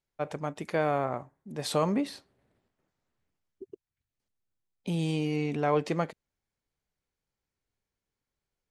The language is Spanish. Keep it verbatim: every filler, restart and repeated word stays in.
la temática de zombies. Y la última que